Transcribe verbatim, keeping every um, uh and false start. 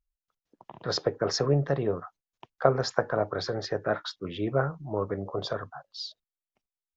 Respecte al seu interior, cal destacar la presència d'arcs d'ogiva molt ben conservats.